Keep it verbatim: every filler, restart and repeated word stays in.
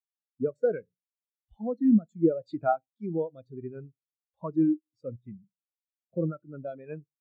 역사를 퍼즐 맞추기와 같이 다 끼워 맞춰드리는 퍼즐 썬킴. 코로나 끝난 다음에는